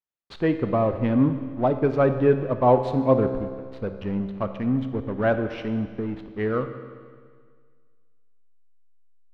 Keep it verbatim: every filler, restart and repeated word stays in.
Mistake about him, like as I did about some other people, said James Hutchings with a rather shamefaced air.